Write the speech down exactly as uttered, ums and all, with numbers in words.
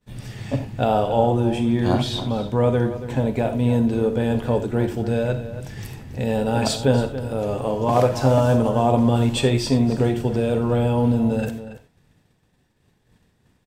Uh, all those years, my brother kind of got me into a band called the Grateful Dead, and I spent uh, a lot of time and a lot of money chasing the Grateful Dead around in the